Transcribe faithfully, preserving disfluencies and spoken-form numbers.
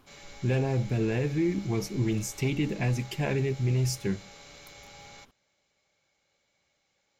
Lalabalevu was reinstated as a cabinet minister.